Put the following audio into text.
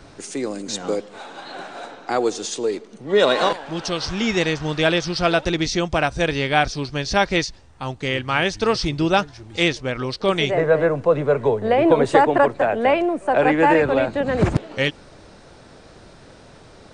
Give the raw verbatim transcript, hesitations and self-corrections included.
feelings, yeah. but I was asleep. Really? Oh. Muchos líderes mundiales usan la televisión para hacer llegar sus mensajes, aunque el maestro, sin duda, es Berlusconi. Debe haber un po' di vergogna di come si è comportata. Lei non sa trattare con i giornalisti.